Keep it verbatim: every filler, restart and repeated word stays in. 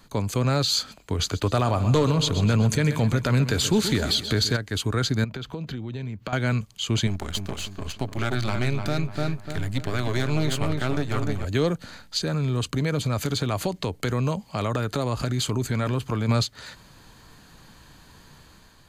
con zonas pues de total abandono, según denuncian, y completamente sucias, pese a que sus residentes contribuyen y pagan sus impuestos. Los populares lamentan que el equipo de gobierno y su alcalde, Jordi Mayor, sean los primeros en hacerse la foto, pero no a la hora de trabajar y solucionar los problemas